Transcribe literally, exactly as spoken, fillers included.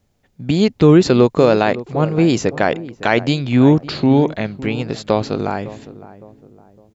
Be it tourist or local alike, One Way is a guide, guiding you through and bringing the stores alive.